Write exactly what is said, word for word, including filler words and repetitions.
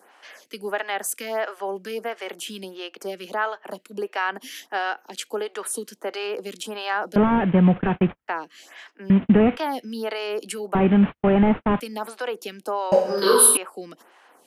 ty guvernérské volby ve Virginii, kde vyhrál republikán, ačkoliv dosud tedy Virginia byla demokratická. Do jaké míry Joe Biden Spojené státy navzdory těmto úspěchům